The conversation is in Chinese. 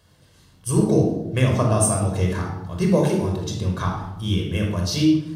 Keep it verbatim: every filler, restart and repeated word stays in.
如果没有换到三 OK 卡，哦，你无去换到这张卡，也没有关系。